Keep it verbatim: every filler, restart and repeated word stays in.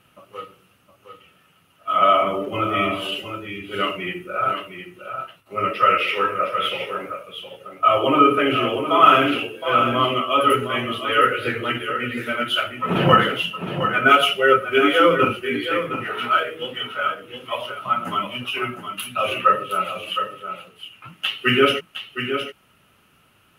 But, but, uh, one of these, one of these, we don't need that. I don't need that. I'm going to try to shortcut this whole thing. This whole thing. Uh, one of the things you'll find, among other things, there is a link for meeting minutes and recordings, and that's where the video, the video, the tonight will get found. You'll also find them on YouTube, on House of Representatives. We just, we just.